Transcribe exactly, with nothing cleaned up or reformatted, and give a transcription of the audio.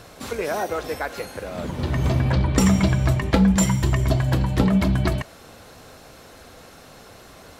Empleados de Gadgetron.